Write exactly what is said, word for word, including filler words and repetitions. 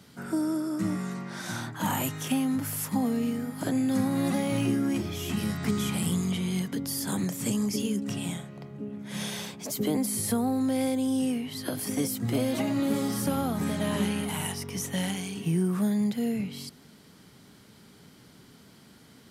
Ooh, I came before you. I know that you wish you could change it, but some things you can't. It's been so many years of this bitterness. All that I ask is that you understand.